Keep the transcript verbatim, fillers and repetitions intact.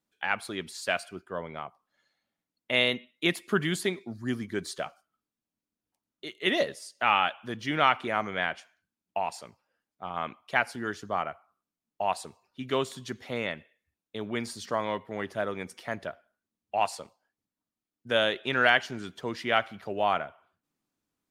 absolutely obsessed with growing up. And it's producing really good stuff. It, it is. Uh, the Jun Akiyama match, awesome. Um, Katsuyori Shibata, awesome. He goes to Japan and wins the strong openweight title against Kenta. Awesome. The interactions with Toshiaki Kawada,